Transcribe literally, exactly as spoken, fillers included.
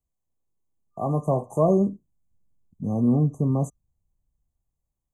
انا توقعي يعني ممكن مثلا